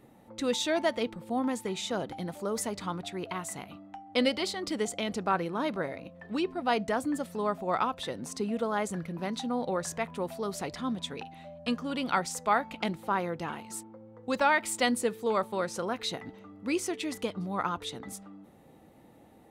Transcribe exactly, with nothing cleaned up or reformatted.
to assure that they perform as they should in a flow cytometry assay. In addition to this antibody library, we provide dozens of fluorophore options to utilize in conventional or spectral flow cytometry, including our Spark and Fire dyes. With our extensive fluorophore selection, researchers get more options,